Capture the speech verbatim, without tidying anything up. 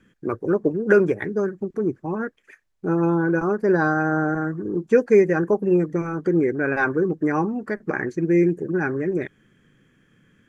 mà cũng nó cũng đơn giản thôi, nó không có gì khó hết. Ờ, đó thế là trước kia thì anh có kinh, kinh nghiệm là làm với một nhóm các bạn sinh viên cũng làm dán nhãn